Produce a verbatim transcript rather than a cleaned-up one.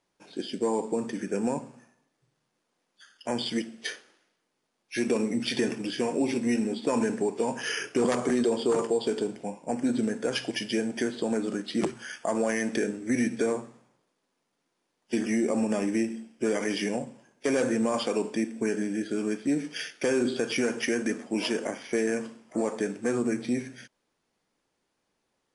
C'est PowerPoint évidemment. Ensuite, je donne une petite introduction. Aujourd'hui, il me semble important de rappeler dans ce rapport certains points. En plus de mes tâches quotidiennes, quels sont mes objectifs à moyen terme, vu l'état des lieux à mon arrivée de la région, quelle est la démarche adoptée pour réaliser ces objectifs, quel est le statut actuel des projets à faire pour atteindre mes objectifs,